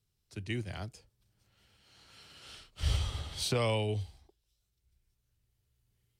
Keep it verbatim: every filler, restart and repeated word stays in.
to do that. So